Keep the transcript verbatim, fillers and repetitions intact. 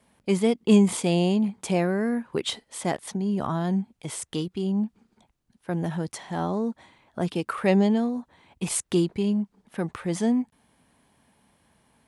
Is it insane terror which sets me on escaping from the hotel like a criminal escaping from prison?